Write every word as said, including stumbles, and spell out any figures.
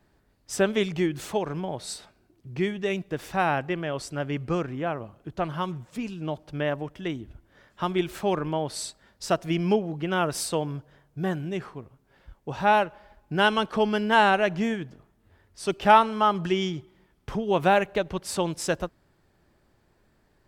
Sen vill Gud forma oss. Gud är inte färdig med oss när vi börjar, va? Utan han vill något med vårt liv. Han vill forma oss så att vi mognar som människor. Och här, när man kommer nära Gud, så kan man bli påverkad på ett sådant sätt att